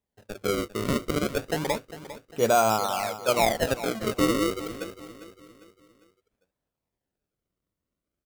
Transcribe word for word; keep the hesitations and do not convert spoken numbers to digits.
que era...